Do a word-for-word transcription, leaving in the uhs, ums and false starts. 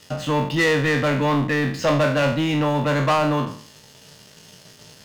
Pieve, Vergonte, San Bernardino, Verbano,